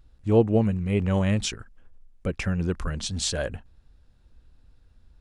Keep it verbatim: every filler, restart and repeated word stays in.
The old woman made no answer, but turned to the prince and said,